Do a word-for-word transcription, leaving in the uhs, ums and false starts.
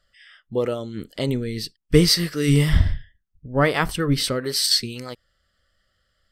But um, anyways, basically, right after we started seeing like